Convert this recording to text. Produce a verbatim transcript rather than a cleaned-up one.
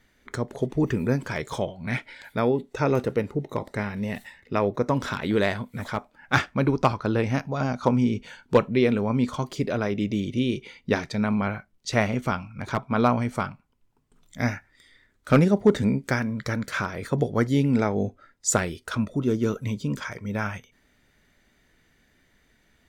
เขาเขาพูดถึงเรื่องขายของนะแล้วถ้าเราจะเป็นผู้ประกอบการเนี่ยเราก็ต้องขายอยู่แล้วนะครับอ่ะมาดูต่อกันเลยฮะว่าเขามีบทเรียนหรือว่ามีข้อคิดอะไรดีๆที่อยากจะนำมาแชร์ให้ฟังนะครับมาเล่าให้ฟังอ่ะคราวนี้เขาพูดถึงการการขายเขาบอกว่ายิ่งเราใส่คำพูดเยอะๆเนี่ยยิ่งขายไม่ได้